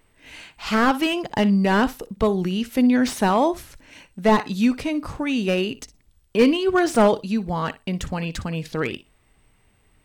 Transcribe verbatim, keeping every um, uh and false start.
Having enough belief in yourself that you can create any result you want in twenty twenty-three.